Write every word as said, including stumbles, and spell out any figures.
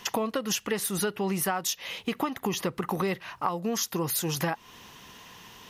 Conta dos preços atualizados e quanto custa percorrer alguns troços da